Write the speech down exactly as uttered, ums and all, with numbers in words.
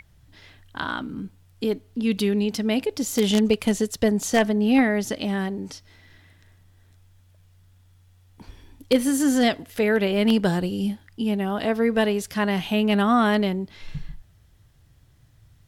um, it you do need to make a decision because it's been seven years and this isn't fair to anybody. You know, everybody's kind of hanging on, and